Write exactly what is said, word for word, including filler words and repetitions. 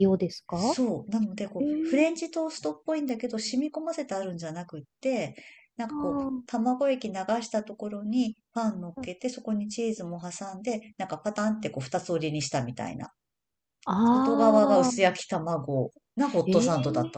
ようですか？そう。なので、こう、フレンチトーストっぽいんだけど、染み込ませてあるんじゃなくって、なんかこう、卵液流したところにパン乗っけて、そこにチーズも挟んで、なんかパタンってこう、二つ折りにしたみたいな。外側がああ薄焼き卵なホッー、トサンドだっええた